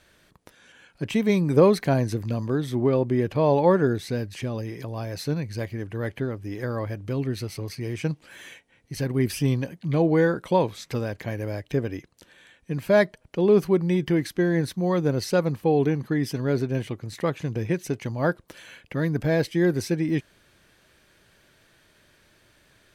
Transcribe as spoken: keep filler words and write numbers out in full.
Achieving those kinds of numbers will be a tall order, said Shelley Eliason, executive director of the Arrowhead Builders Association. He said, we've seen nowhere close to that kind of activity. In fact, Duluth would need to experience more than a sevenfold increase in residential construction to hit such a mark. During the past year, the city issued